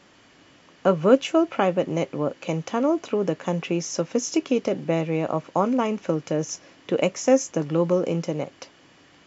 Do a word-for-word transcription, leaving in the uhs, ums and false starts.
A virtual private network can tunnel through the country's sophisticated barrier of online filters to access the global internet.